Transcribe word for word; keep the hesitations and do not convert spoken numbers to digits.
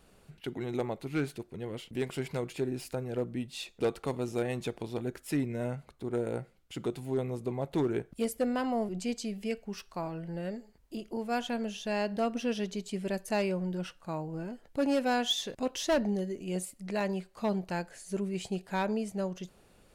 szczególnie dla maturzystów, ponieważ większość nauczycieli jest w stanie robić dodatkowe zajęcia pozalekcyjne, które przygotowują nas do matury. Jestem mamą dzieci w wieku szkolnym i uważam, że dobrze, że dzieci wracają do szkoły, ponieważ potrzebny jest dla nich kontakt z rówieśnikami, z nauczycielami.